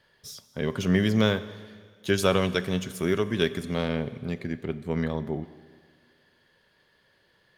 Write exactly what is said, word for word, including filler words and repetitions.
Hej, akože my by sme tiež zároveň také niečo chceli robiť, aj keď sme niekedy pred dvomi alebo